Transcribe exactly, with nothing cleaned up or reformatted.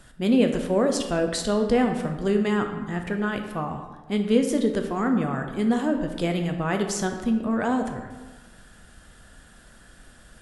Many of the forest folk stole down from Blue Mountain after nightfall and visited the farmyard in the hope of getting a bite of something or other.